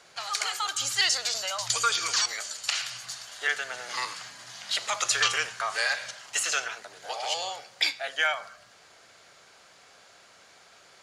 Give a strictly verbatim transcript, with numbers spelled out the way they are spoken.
평소에 서로 디스를 즐기신대요. 어떤 식으로 공유해요? 예를 들면은 음. 힙합도 즐겨 들으니까 네. 디스전을 한답니다. 어떤 식으로? 애교.